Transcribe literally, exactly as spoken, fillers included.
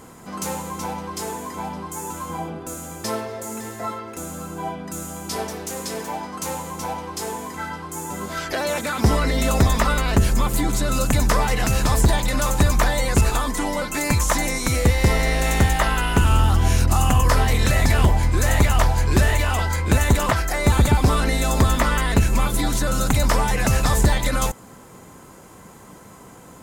Hey, I got money on my mind, my future looking brighter. I'm stacking up them bands, I'm doing big shit, yeah. Alright, Lego, Lego, Lego, Lego. Hey, I got money on my mind, my future looking brighter. I'm stacking up.